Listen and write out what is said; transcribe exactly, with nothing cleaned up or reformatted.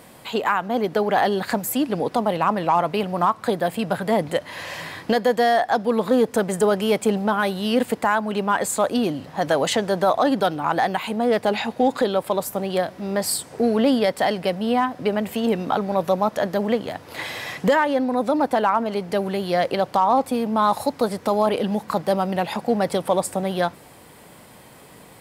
أعمال الدورة الخمسين لمؤتمر العمل العربي المنعقد في بغداد. ندد أبو الغيط بازدواجية المعايير في التعامل مع إسرائيل هذا، وشدد أيضا على أن حماية الحقوق الفلسطينية مسؤولية الجميع بمن فيهم المنظمات الدولية، داعيا منظمة العمل الدولية إلى التعاطي مع خطة الطوارئ المقدمة من الحكومة الفلسطينية